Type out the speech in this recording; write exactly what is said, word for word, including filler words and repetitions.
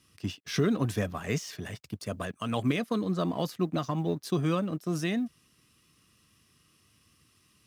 Wirklich schön und wer weiß, vielleicht gibt's ja bald mal noch mehr von unserem Ausflug nach Hamburg zu hören und zu sehen.